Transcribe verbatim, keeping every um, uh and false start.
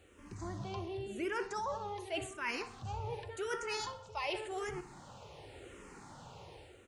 zero two six five two three five four